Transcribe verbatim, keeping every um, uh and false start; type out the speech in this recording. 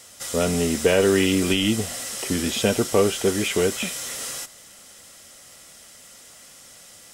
Run the battery lead to the center post of your switch.